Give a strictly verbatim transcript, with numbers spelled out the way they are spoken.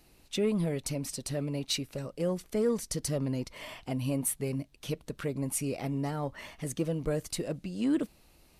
During her attempts to terminate, she fell ill, failed to terminate, and hence then kept the pregnancy, and now has given birth to a beautiful